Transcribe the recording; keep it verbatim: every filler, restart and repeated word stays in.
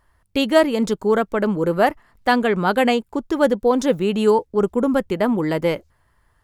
Digger என்று கூறப்படும் ஒருவர் தங்கள் மகனைக் குத்துவது போன்ற வீடியோ ஒரு குடும்பத்திடம் உள்ளது.